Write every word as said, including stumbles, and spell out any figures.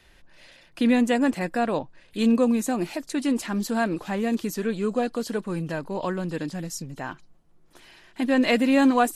김 위원장은 대가로 인공위성 핵추진 잠수함 관련 기술을 요구할 것으로 보인다고 언론들은 전했습니다. 한편 에드리언 와스